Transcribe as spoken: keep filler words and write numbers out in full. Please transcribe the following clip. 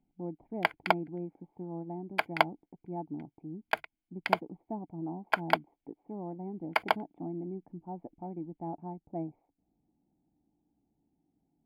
Lord Thrift made way for Sir Orlando Drought at the Admiralty, because it was felt on all sides that Sir Orlando could not join the new composite party without high place.